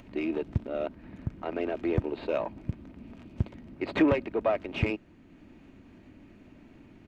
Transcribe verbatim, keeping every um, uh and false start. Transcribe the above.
that uh, I may not be able to sell. It's too late to go back and change.